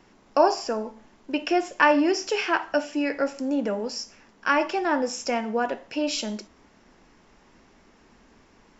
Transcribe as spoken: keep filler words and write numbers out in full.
Also, because I used to have a fear of needles, I can understand what a patient